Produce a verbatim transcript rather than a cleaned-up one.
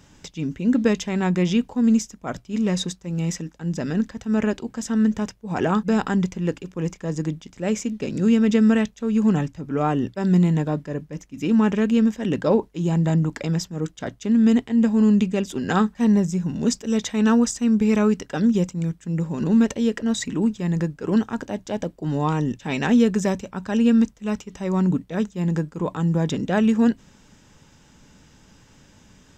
ጂንፒንግ በቻይና ገዢ ኮሚኒስት ፓርቲ ለሶስተኛ የስልጣን ዘመን ከተመረጡ ከሳምንታት በኋላ በአንድ ትልቅ የፖለቲካ ዝግጅት ላይ ሲገኙ የመጀመሪያቸው ይሆናል ተብሏል። በመነጋገርበት ጊዜ ማድረግ የምፈልገው እያንዳንዱ ቀይ መስመሮቻችን ምን እንደሆኑ እንዲገልጹና ከነዚህም ውስጥ ለቻይና ወሳኝ ብሔራዊ ጥቅም የትኞቹ እንደሆኑ መጠየቅ ነው ሲሉ የንግግሩን አቅጣጫ ጠቁመዋል። ቻይና የግዛት አካል የምትላት የታይዋን ጉዳይ የንግግሩ አንዱ አጀንዳ ሊሆን